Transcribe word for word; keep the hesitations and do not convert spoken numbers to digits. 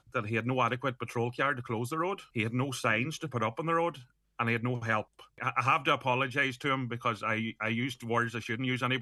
that he had no adequate patrol car to close the road. He had no signs to put up on the road, and he had no help. I have to apologise to him because I, I used words I shouldn't use. Anybody